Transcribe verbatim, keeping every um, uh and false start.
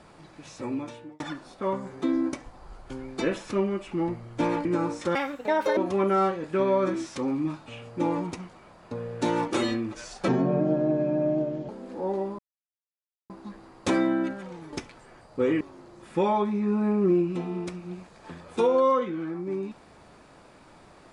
There's so much more in store. There's so much more outside the one I adore. There's so much more in store. Wait for you and me, for you and me.